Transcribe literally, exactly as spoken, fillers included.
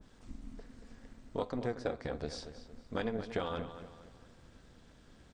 Welcome to Excel Campus. My name is John.